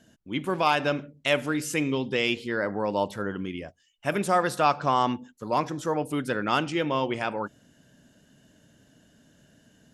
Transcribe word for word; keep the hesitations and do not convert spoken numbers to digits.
We provide them every single day here at World Alternative Media. heavens harvest dot com for long-term storable foods that are non G M O. We have organic